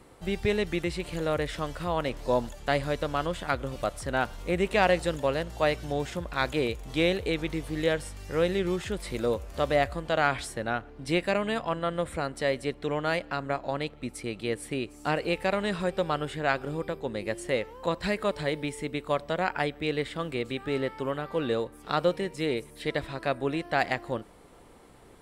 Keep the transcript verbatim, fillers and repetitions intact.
বিপিএলে বিদেশি খেলোয়াড়ের সংখ্যা অনেক কম, তাই হয়তো মানুষ আগ্রহ পাচ্ছে না। এদিকে আরেকজন বলেন, কয়েক মৌসুম আগে Gayle, AB de Villiers, royale Russo ছিল, তবে এখন তারা আসছে না, যে কারণে অন্যান্য ফ্র্যাঞ্চাইজির তুলনায় আমরা অনেক পিছিয়ে গিয়েছি, আর এ কারণে হয়তো মানুষের আগ্রহটা কমে গেছে। কথায় কথায় বিসিবি কর্তারা আইপিএল এর সঙ্গে বিপিএল এর তুলনা করলেও আদতে যে সেটা ফাঁকা বলি তা এখন